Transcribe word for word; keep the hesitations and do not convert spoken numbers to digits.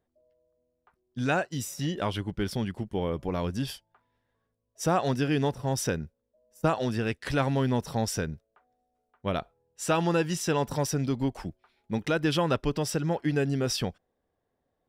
Là, ici, alors je vais couper le son du coup pour, pour la rediff. Ça, on dirait une entrée en scène. Ça, on dirait clairement une entrée en scène. Voilà. Ça, à mon avis, c'est l'entrée en scène de Goku. Donc là, déjà, on a potentiellement une animation.